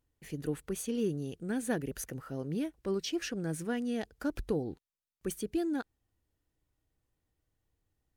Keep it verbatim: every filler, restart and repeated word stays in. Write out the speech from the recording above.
Федров поселений на Загребском холме, получившем название Каптол. Постепенно